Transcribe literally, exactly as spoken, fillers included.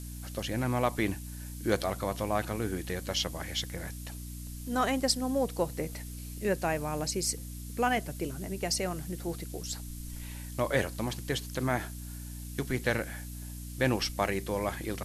Tosiaan nämä Lapin yöt alkavat olla aika lyhyitä jo tässä vaiheessa kevättä. No entäs nuo muut kohteet yötaivaalla, siis planeettatilanne, mikä se on nyt huhtikuussa? No ehdottomasti tietysti tämä Jupiter-Venus-pari tuolla ilta